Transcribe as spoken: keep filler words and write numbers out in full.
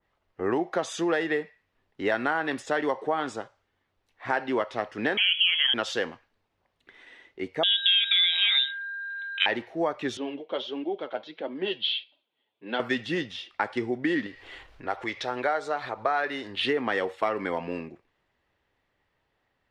Luka sura ile ya nane mstari wa kwanza hadi wa tatu. Neno linasema, ikawa alikuwa akizunguka zunguka katika miji na vijiji akihubiri na kuitangaza habari njema ya ufalme wa Mungu.